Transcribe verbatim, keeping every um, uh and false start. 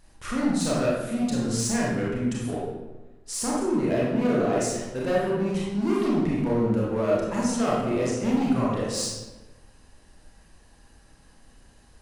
Prints of her feet on the sand were beautiful. Suddenly I realized that there would be living people in the world as lovely as any goddess.